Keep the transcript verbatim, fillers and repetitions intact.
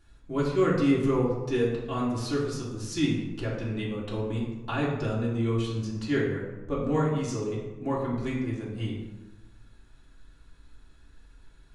What your Diavolo did on the surface of the sea, Captain Nemo told me, I've done in the ocean's interior, but more easily, more completely than he.